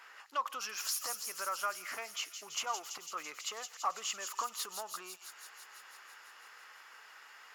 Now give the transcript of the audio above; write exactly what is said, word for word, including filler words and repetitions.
no, którzy już wstępnie wyrażali chęć udziału w tym projekcie, abyśmy w końcu mogli